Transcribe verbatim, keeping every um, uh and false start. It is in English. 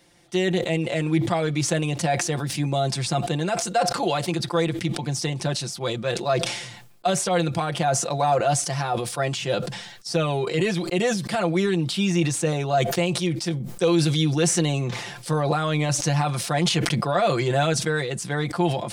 did, and, and we'd probably be sending a text every few months or something. And that's that's cool. I think it's great if people can stay in touch this way. But like us starting the podcast allowed us to have a friendship. So it is it is kind of weird and cheesy to say, like, thank you to those of you listening for allowing us to have a friendship to grow. You know, it's very it's very cool.